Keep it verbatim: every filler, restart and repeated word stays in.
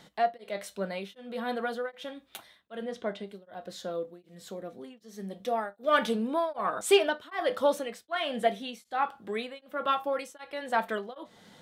epic explanation behind the resurrection, but in this particular episode, Whedon sort of leaves us in the dark, wanting more! See, in the pilot, Coulson explains that he stopped breathing for about forty seconds after Loki.